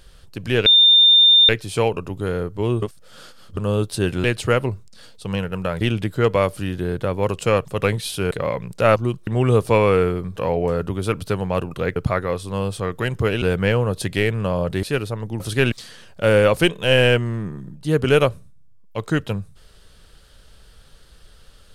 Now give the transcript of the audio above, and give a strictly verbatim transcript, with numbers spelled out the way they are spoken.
Det bliver rigtig sjovt, og du kan både få noget til Late Travel, som en af dem, der hele det kører bare, fordi det, der er vådt og tørt for drinks, og der er muligheder for, øh, og øh, du kan selv bestemme, hvor meget du vil drikke, pakker og sådan noget, så gå ind på el, maven og til ganen, og det ser det sammen med guld forskellige. Øh, og find øh, de her billetter, og køb dem.